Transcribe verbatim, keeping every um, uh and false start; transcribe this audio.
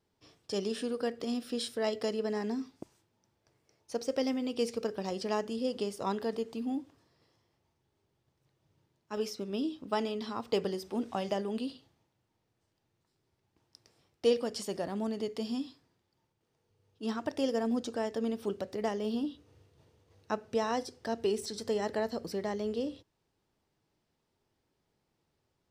चलिए शुरू करते हैं फ़िश फ्राई करी बनाना। सबसे पहले मैंने गैस के ऊपर कढ़ाई चढ़ा दी है। गैस ऑन कर देती हूँ। अब इसमें मैं one and half table spoon oil डालूँगी। तेल को अच्छे से गर्म होने देते हैं। यहाँ पर तेल गर्म हो चुका है तो मैंने फूल पत्ते डाले हैं। अब प्याज का पेस्ट जो तैयार करा था उसे डालेंगे।